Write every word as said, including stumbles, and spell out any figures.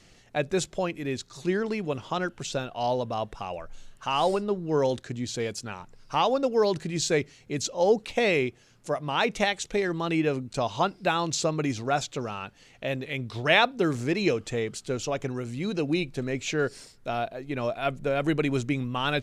At this point, it is clearly one hundred percent all about power. How in the world could you say it's not? How in the world could you say it's okay for my taxpayer money to, to hunt down somebody's restaurant and, and grab their videotapes to, so I can review the week to make sure uh, you know everybody was being monitored